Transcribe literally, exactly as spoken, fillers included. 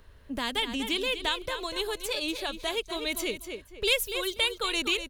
দাদা, ডিজেলের দামটা মনে হচ্ছে এই সপ্তাহে কমেছে। প্লিজ ফুল ট্যাঙ্ক করে দিন।